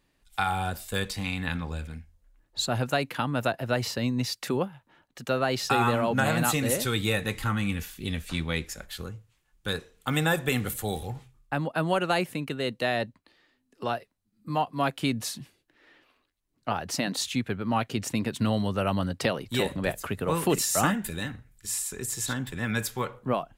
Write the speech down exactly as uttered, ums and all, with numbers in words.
Uh, thirteen and eleven. So have they come? Have they, have they seen this tour? Do they see um, their old man up there? They haven't seen this tour yet. They're coming in a, in a few weeks, actually. But, I mean, they've been before. And and what do they think of their dad? Like, my, my kids, oh, it sounds stupid, but my kids think it's normal that I'm on the telly talking yeah, about cricket or well, footy, it's right? It's the same for them. It's, it's the same for them. That's what right.